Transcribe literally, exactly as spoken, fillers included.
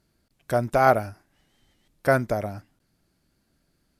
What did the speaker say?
Cantara, cántara.